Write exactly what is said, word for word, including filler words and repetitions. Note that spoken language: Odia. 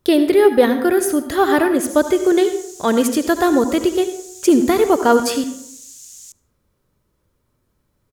କେନ୍ଦ୍ରୀୟ ବ୍ୟାଙ୍କର ସୁଧ ହାର ନିଷ୍ପତ୍ତିକୁ ନେଇ ଅନିଶ୍ଚିତତା ମୋତେ ଟିକେ ଚିନ୍ତାରେ ପକାଉଛି।